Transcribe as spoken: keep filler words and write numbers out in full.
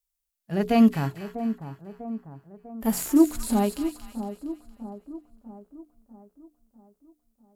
Letenka. Das Flugzeug.